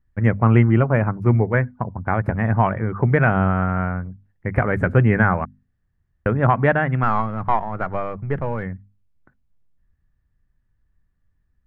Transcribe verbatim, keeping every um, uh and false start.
Và nhiều Quang Linh Vlog hay hàng Zoom Mục ấy họ quảng cáo chẳng lẽ họ lại không biết là cái kẹo đấy sản xuất như thế nào à? Giống như họ biết đấy nhưng mà họ, họ giả vờ không biết thôi.